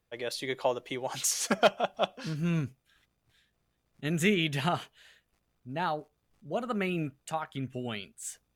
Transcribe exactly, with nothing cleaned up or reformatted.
I guess you could call the P ones. mm-hmm. Indeed. Uh, now, what are the main talking points